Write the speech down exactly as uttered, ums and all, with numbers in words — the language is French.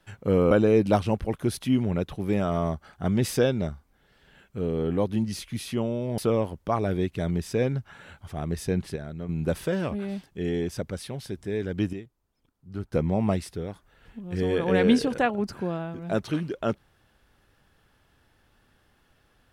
Euh, il fallait de l'argent pour le costume. On a trouvé un, un mécène. Euh, lors d'une discussion, Sœur parle avec un mécène. Enfin, un mécène, c'est un homme d'affaires. Oui. Et sa passion, c'était la B D, notamment Meister. Et, on l'a et, mis sur ta route, quoi. Un truc... Un,